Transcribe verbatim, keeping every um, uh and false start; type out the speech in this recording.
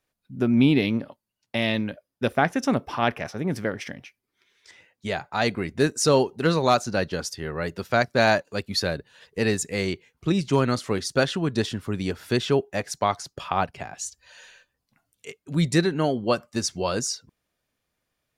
the meeting, and the fact that it's on a podcast, I think it's very strange. Yeah, I agree. This, so there's a lot to digest here, right? The fact that, like you said, it is a, please join us for a special edition for the official Xbox podcast. We didn't know what this was.